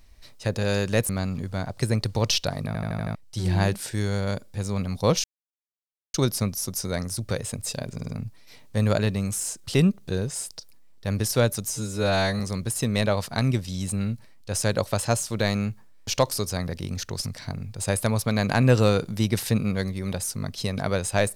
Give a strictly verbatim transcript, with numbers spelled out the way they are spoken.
Ich hatte letztes Mal über abgesenkte Bordsteine, die mhm. halt für Personen im Rollstuhl sozusagen super essentiell sind. Wenn du allerdings blind bist, dann bist du halt sozusagen so ein bisschen mehr darauf angewiesen, dass du halt auch was hast, wo dein Stock sozusagen dagegen stoßen kann. Das heißt, da muss man dann andere Wege finden, irgendwie, um das zu markieren. Aber das heißt,